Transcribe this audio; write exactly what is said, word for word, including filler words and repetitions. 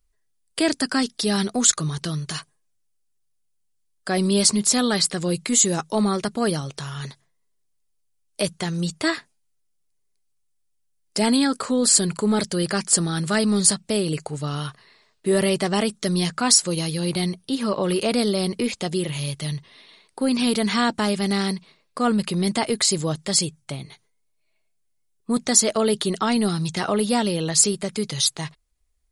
Kerta kaikkiaan uskomatonta. Kai mies nyt sellaista voi kysyä omalta pojaltaan. Että mitä? Daniel Coulson kumartui katsomaan vaimonsa peilikuvaa, pyöreitä värittömiä kasvoja, joiden iho oli edelleen yhtä virheetön kuin heidän hääpäivänään kolmekymmentäyksi vuotta sitten. Mutta se olikin ainoa, mitä oli jäljellä siitä tytöstä,